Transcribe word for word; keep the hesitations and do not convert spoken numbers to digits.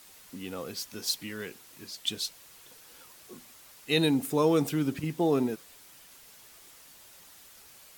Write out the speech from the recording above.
you know, it's the Spirit is just in and flowing through the people, and it,